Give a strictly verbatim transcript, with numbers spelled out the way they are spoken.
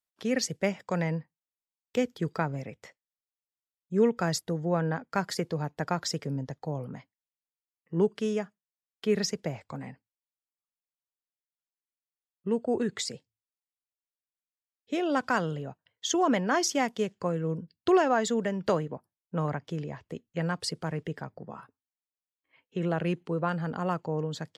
Kirsi Pehkonen, Ketjukaverit. Julkaistu vuonna kaksituhattakaksikymmentäkolme. Lukija Kirsi Pehkonen. Luku yksi. Hilla Kallio, Suomen naisjääkiekkoilun tulevaisuuden toivo, Noora kiljahti ja napsi pari pikakuvaa. Hilla riippui vanhan alakoulunsa